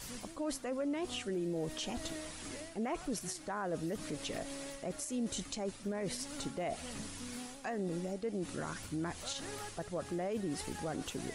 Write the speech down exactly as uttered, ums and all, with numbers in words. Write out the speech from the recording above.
Of course, they were naturally more chatty, and that was the style of literature that seemed to take most today. Only they didn't write much, but what ladies would want to read.